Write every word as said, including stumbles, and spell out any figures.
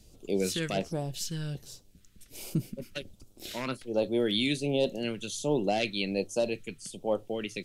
it was Servercraft sucks. Like honestly, like we were using it and it was just so laggy, and it said it could support forty-six